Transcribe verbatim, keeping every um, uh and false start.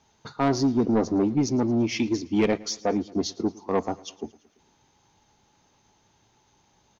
nachází jedna z nejvýznamnějších sbírek starých mistrů v Chorvatsku.